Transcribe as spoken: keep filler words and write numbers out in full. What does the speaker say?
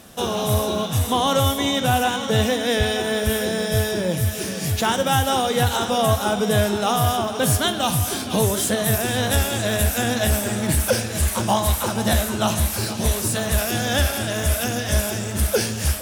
ما رو میبرن به کربلای ابا عبدالله. بسم الله. حسین ابا عبدالله حسین